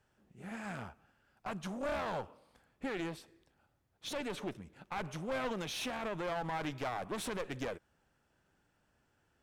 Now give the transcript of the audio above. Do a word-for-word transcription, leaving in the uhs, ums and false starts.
Yeah. I dwell. Here it is. Say this with me. I dwell in the shadow of the Almighty God. Let's say that together.